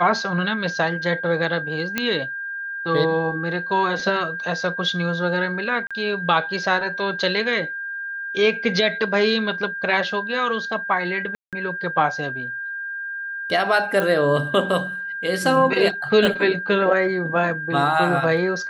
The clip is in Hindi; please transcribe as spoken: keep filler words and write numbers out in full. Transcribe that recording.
पास उन्होंने मिसाइल जेट वगैरह भेज दिए। फिर? तो मेरे को ऐसा ऐसा कुछ न्यूज़ वगैरह मिला कि बाकी सारे तो चले गए। एक जेट भाई मतलब क्रैश हो गया और उसका पायलट भी हम लोग के पास है अभी। क्या बात कर रहे हो? ऐसा हो गया? बिल्कुल बिल्कुल भाई भाई बिल्कुल वाह। भाई उसका